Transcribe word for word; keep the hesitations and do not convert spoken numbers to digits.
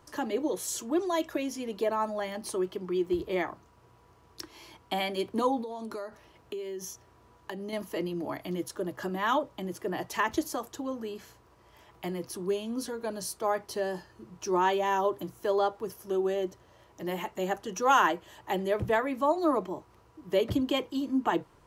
come, it will swim like crazy to get on land so it can breathe the air. And it no longer is a nymph anymore. And it's going to come out and it's going to attach itself to a leaf, and its wings are going to start to dry out and fill up with fluid, and they, ha they have to dry, and they're very vulnerable. They can get eaten by